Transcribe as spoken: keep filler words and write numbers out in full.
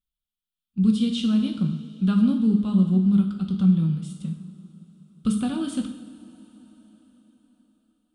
Будь я человеком, давно бы упала в обморок от утомленности. Постаралась от